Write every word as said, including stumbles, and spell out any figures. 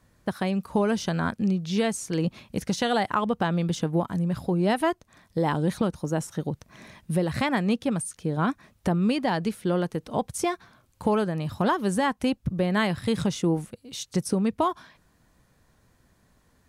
את החיים כל השנה, ניג'ס לי, התקשר אליי ארבע פעמים בשבוע, אני מחויבת להאריך לו את חוזה הסחירות. ולכן אני כמזכירה, תמיד העדיף לא לתת אופציה, כל עוד אני יכולה, וזה הטיפ בעיניי הכי חשוב שתצאו מפה.